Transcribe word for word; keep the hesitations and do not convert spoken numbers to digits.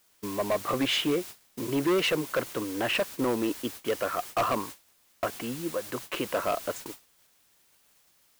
मम भविष्ये निवेशं कर्तुं न शक्नोमि इत्यतः अहम् अतीव दुःखितः अस्मि।